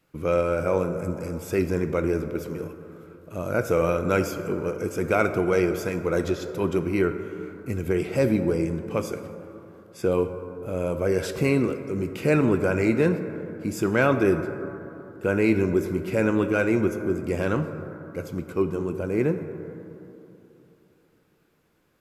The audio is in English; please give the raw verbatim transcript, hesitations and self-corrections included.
uh, hell and, and, and saves anybody as a bris milah. Uh, that's a nice, it's a Gadata way of saying what I just told you over here in a very heavy way in the pasuk. So, Vayashkein Mikenim L'Gan Eden, he surrounded Gan Eden with Mikenim L'Gan Eden, with, with Gehenim. That's Mikodem L'Gan Eden.